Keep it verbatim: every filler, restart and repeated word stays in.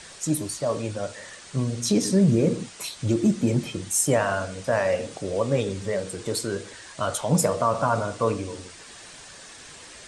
技术效益呢，嗯，其实也有一点挺像在国内这样子，就是啊、呃，从小到大呢都有